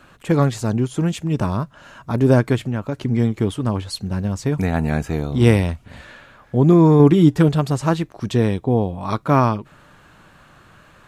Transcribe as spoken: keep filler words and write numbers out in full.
최강시사 뉴스는 십니다. 아주대학교 심리학과 김경일 교수 나오셨습니다. 안녕하세요. 네, 안녕하세요. 예. 오늘이 이태원 참사 사십구 제고 아까